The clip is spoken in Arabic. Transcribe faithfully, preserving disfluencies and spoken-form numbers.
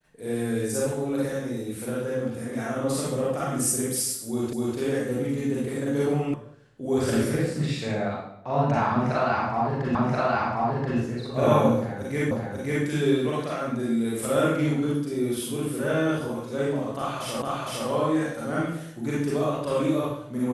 آه، زي ما بقول لك يعني الفراخ دايما بتعمل، يعني انا مثلا جربت اعمل ستريبس وط- وطلع جميل جدا كانك جايبهم وخلي. الستريبس مش اه انت عملت عملت عملت عملت الستريبس كله اه يعني. جبت جبت رحت عند الفرارجي وجبت صدور فراخ ورحت جاي مقطعها شرايح شرايح تمام، وجبت بقى الطريقه من